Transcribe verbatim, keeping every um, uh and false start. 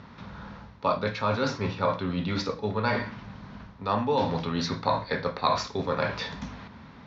but the charges may help to reduce the overnight number of motorists who park at the parks overnight.